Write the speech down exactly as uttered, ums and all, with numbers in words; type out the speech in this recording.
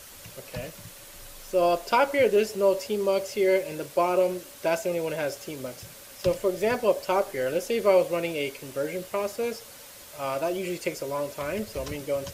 Okay. So up top here, there's no team mux here, and the bottom, that's the only one that has team mux. So for example, up top here, let's say if I was running a conversion process, uh, that usually takes a long time. So I'm going to go into